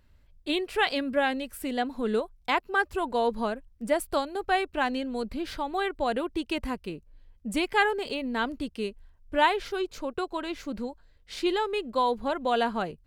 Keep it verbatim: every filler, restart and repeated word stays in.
Intraembryonic Silam হল একমাত্র গহ্বর যা স্তন্যপায়ী প্রাণীর মধ্যে সময়ের পরেও টিকে থাকে, যে কারণে এর নামটিকে প্রায়শই ছোট করে শুধু সিলমিক গহ্বর বলা হয়।